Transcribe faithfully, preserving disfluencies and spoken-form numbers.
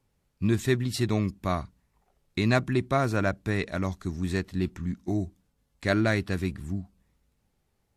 Ne faiblissez donc pas, et n'appelez pas à la paix alors que vous êtes les plus hauts, qu'Allah est avec vous,